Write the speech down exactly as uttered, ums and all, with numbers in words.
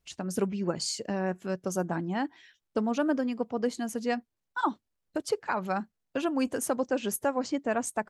czy tam zrobiłeś w to zadanie, to możemy do niego podejść na zasadzie, o, to ciekawe, że mój sabotażysta właśnie teraz tak